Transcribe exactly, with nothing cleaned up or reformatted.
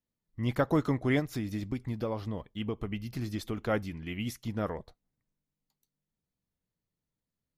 Никакой конкуренции здесь быть не должно, ибо победитель здесь только один — ливийский народ.